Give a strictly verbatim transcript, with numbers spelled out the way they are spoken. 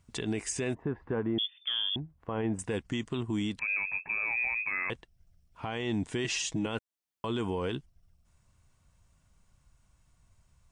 An extensive study finds that people who eat high in fish, nuts, olive oil